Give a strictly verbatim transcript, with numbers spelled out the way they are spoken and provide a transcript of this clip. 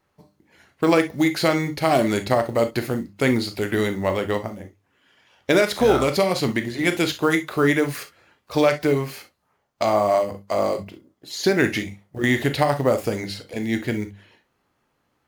For like weeks on time, they talk about different things that they're doing while they go hunting. And that's cool. Yeah. That's awesome because you get this great creative, collective uh, uh, synergy where you could talk about things and you can